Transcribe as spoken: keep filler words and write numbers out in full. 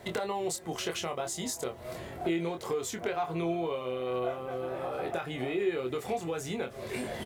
Petite annonce pour chercher un bassiste et notre super Arnaud euh, est arrivé de France voisine.